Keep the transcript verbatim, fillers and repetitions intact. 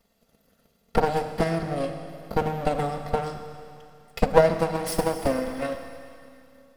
proiettarmi con un binocolo che guarda verso la terra.